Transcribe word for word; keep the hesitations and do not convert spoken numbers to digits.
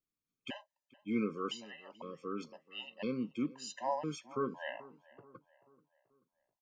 University offers in Duke's program.